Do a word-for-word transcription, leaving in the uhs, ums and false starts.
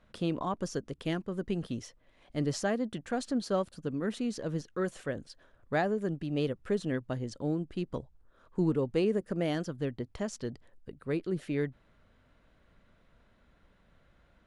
came opposite the camp of the Pinkies, and decided to trust himself to the mercies of his Earth friends rather than be made a prisoner by his own people, who would obey the commands of their detested but greatly feared